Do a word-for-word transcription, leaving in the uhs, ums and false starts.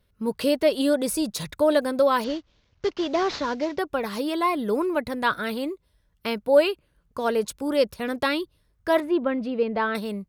मूंखे त इहो ॾिसी झटिको लॻंदो आहे त केॾा शागिर्द पढ़ाईअ लाइ लोन वठंदा आहिनि ऐं पोइ कॉलेज पूरे थियण ताईं कर्ज़ी बणिजी वेंदा आहिनि।